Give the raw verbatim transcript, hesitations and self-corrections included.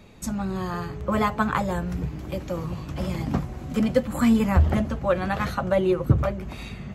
Sa mga wala pang alam, ito, ayan, ganito po kahirap, ganito po na nakakabaliw kapag